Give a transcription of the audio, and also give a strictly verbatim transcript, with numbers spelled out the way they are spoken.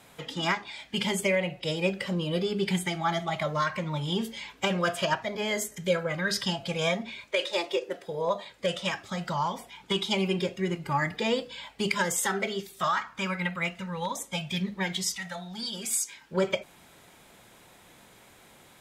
they can't because they're in a gated community because they wanted like a lock and leave. And what's happened is their renters can't get in. They can't get in the pool. They can't play golf. They can't even get through the guard gate because somebody thought they were going to break the rules. They didn't register the lease with the